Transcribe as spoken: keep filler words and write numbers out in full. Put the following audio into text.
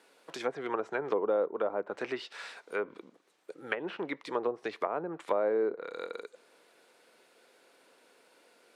ich weiß nicht, wie man das nennen soll, oder, oder halt tatsächlich äh, Menschen gibt, die man sonst nicht wahrnimmt, weil äh,